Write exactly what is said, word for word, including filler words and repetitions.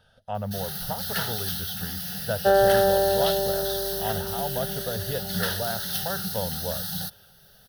On a more profitable industry, that depends a lot less on how much of a hit your last smartphone was.